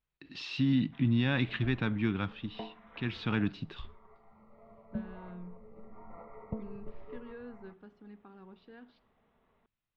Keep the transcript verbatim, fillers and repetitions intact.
Si une I A écrivait ta biographie, quel serait le titre? Euh, une furieuse passionnée par la recherche